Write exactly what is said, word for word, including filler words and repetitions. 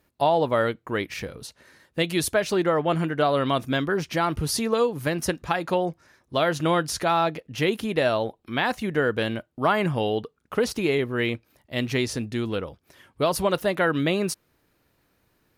all of our great shows. Thank you especially to our one hundred dollars a month members, John Pusilo, Vincent Peichel, Lars Nordskog, Jake Edel, Matthew Durbin, Reinhold, Christy Avery, and Jason Doolittle. We also want to thank our main